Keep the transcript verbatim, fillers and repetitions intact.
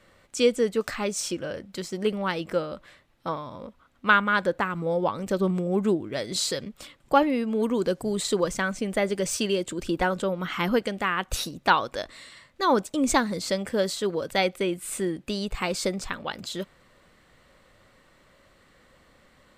接着就开启了就是另外一个呃妈妈的大魔王，叫做母乳人生。关于母乳的故事，我相信在这个系列主题当中我们还会跟大家提到的。那我印象很深刻是我在这一次第一胎生产完之后，